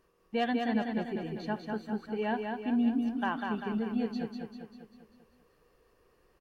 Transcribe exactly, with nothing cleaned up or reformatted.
Während seiner Präsidentschaft versuchte er, Benins brachliegende Wirtschaft